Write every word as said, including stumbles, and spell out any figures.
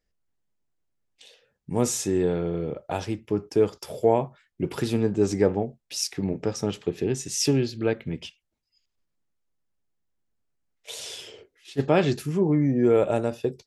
Moi, c'est euh, Harry Potter trois, Le prisonnier d'Azkaban, puisque mon personnage préféré, c'est Sirius Black, mec. Je sais pas, j'ai toujours eu euh, un affect